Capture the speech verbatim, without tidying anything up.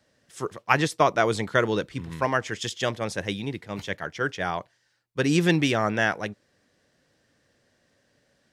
for, I just thought that was incredible that people mm-hmm. from our church just jumped on and said, hey, you need to come check our church out. But even beyond that, like